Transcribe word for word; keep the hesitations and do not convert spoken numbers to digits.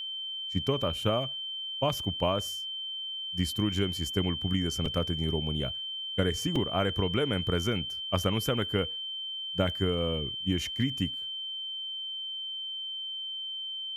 Și tot așa, pas cu pas, distrugem sistemul public de sănătate din România, care, sigur, are probleme în prezent. Asta nu înseamnă că dacă ești critic